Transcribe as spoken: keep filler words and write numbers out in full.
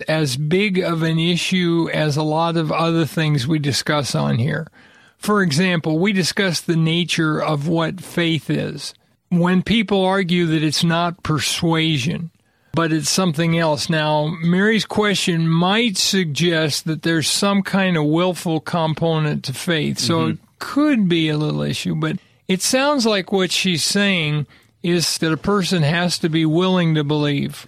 as big of an issue as a lot of other things we discuss on here. For example, we discuss the nature of what faith is. When people argue that it's not persuasion, but it's something else. Now, Mary's question might suggest that there's some kind of willful component to faith, so mm-hmm. it could be a little issue, but it sounds like what she's saying is that a person has to be willing to believe.